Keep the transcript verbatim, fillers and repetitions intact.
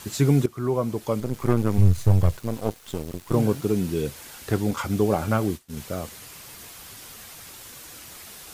지금 이제 근로감독관들은 그런 전문성 같은 건 없죠. 그런 음. 것들은 이제 대부분 감독을 안 하고 있으니까